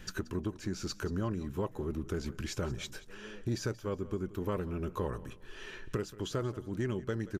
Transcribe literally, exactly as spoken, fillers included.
продукция с камиони и влакове до тези пристанища и след това да бъде товарена на кораби. През последната година обемите